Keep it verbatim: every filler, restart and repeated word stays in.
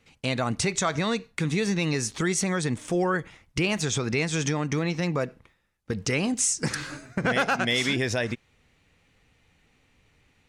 And on TikTok, the only confusing thing is three singers and four dancers. So the dancers don't do anything but but dance? Maybe his idea.